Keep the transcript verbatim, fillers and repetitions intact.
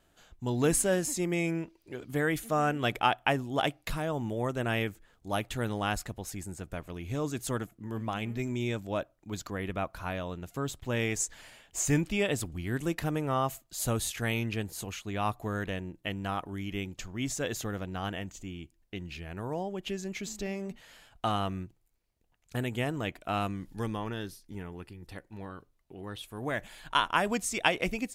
Melissa is seeming very fun. Like I, I like Kyle more than I've liked her in the last couple seasons of Beverly Hills. It's sort of reminding me of what was great about Kyle in the first place. Cynthia is weirdly coming off so strange and socially awkward and, and not reading. Teresa is sort of a non-entity in general, which is interesting. Um, and again, like um, Ramona is, you know, looking ter- more worse for wear. I, I would see, I, I think it's